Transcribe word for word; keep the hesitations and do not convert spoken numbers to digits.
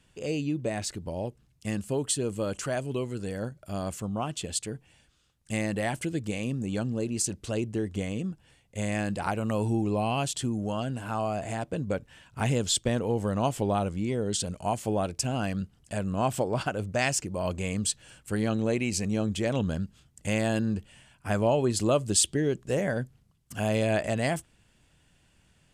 A A U basketball, and folks have uh, traveled over there uh, from Rochester. And after the game, the young ladies had played their game. And I don't know who lost, who won, how it happened, but I have spent over an awful lot of years, an awful lot of time at an awful lot of basketball games for young ladies and young gentlemen. And I've always loved the spirit there. I uh, and after